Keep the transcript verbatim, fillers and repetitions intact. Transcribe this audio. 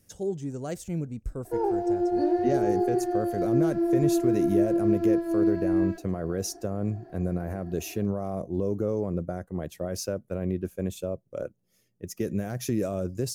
told you the live stream would be perfect for a tattoo. Yeah, it fits perfect. I'm not finished with it yet. I'm going to get further down to my wrist done. And then I have the Shinra logo on the back of my tricep that I need to finish up. But it's getting actually uh, this